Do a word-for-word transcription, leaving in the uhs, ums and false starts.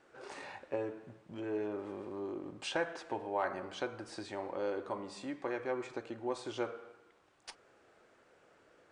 Przed powołaniem, przed decyzją komisji pojawiały się takie głosy, że